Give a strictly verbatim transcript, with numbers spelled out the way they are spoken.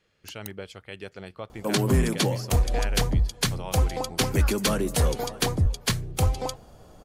Semmibe csak egyetlen egy kattintás, viszont elrepít az algoritmus.